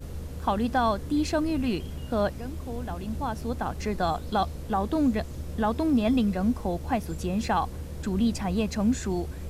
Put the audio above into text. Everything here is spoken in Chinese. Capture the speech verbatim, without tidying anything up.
考虑到低生育率和人口老龄化所导致的劳劳动人劳动年龄人口快速减少，主力产业成熟，